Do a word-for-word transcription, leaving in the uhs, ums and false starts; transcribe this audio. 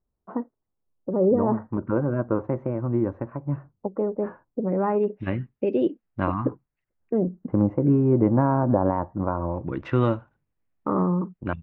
Tớ thấy Đúng uh, rồi, mà tớ thật ra tớ say xe không đi được xe khách nhá. ok ok, thì máy bay đi. Đấy, Thế đi. đó. Ừ. Thì mình sẽ đi đến à, Đà Lạt vào buổi trưa. Ờ, Đó.